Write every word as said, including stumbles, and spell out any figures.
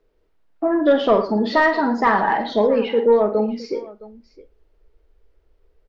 拖着手从山上下来，手里却多了东西。